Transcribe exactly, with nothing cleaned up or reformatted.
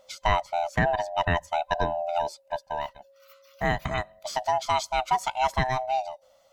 читать, сам разбираться, и потом бьемся просто нахуй. Посидим, что-нибудь научиться, если он видит.